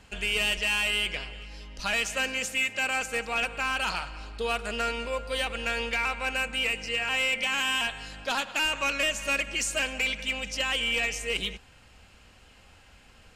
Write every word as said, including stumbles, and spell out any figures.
दिया जाएगा। फैशन इसी तरह से बढ़ता रहा तो अर्धनंगों को अब नंगा बना दिया जाएगा। कहता बलेसर की संडिल की ऊंचाई ऐसे ही